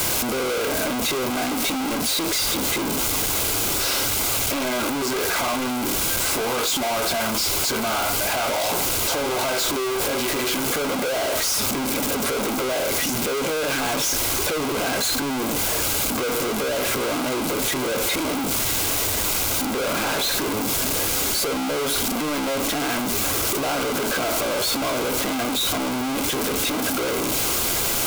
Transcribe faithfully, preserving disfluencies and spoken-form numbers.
until nineteen sixty-two. And was it common for smaller towns to not have a total high school education? For the blacks, for the blacks, they had high, total high school, but the blacks were unable to attend the high school. So most, during that time, a lot of the uh, smaller towns only went to the tenth grade.